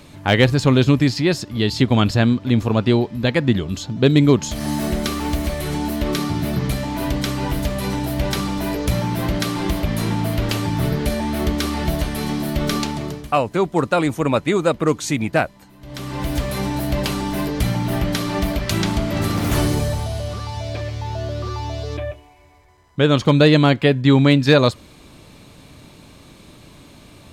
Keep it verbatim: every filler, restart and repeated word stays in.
Aquestes són les notícies i així comencem l'informatiu d'aquest dilluns. Benvinguts! El teu portal informatiu de proximitat. Bé, doncs com dèiem aquest diumenge a les